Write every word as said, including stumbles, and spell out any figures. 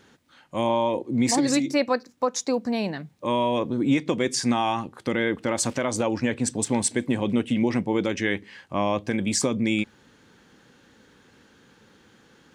Uh, myslím Mohli byť si, tie počty úplne iné. Uh, je to vec, na ktoré, ktorá sa teraz dá už nejakým spôsobom spätne hodnotiť. Môžem povedať, že uh, ten výsledný